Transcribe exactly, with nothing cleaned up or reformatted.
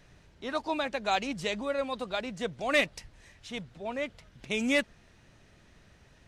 এরকম একটা গাড়ি, জ্যাগুয়ারের মতো গাড়ির যে বনেট, সেই বনেট ভেঙে